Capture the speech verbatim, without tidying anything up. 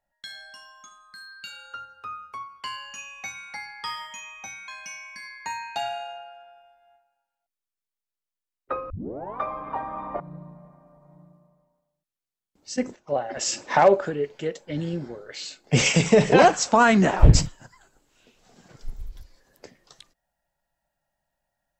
Sixth class. How could it get any worse? Let's find out.